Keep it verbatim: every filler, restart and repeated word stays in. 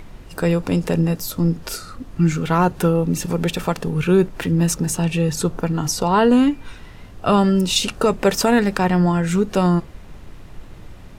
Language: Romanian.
Că eu pe internet sunt înjurată, mi se vorbește foarte urât, primesc mesaje super nasoale um, și că persoanele care mă ajută